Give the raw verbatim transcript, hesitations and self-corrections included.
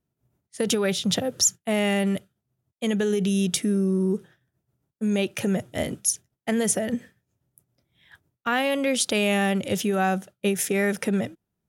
situationships and inability to make commitments. And listen, I understand if you have a fear of commitment